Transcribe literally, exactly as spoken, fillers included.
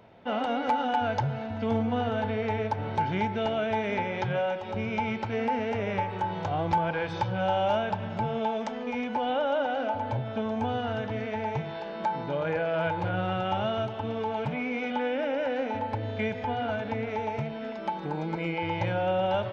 তোমারে হৃদয়ে রাখিতে আমার সাধ্য কিবা তোমারে দয়া না করিলে কে পারে তুমি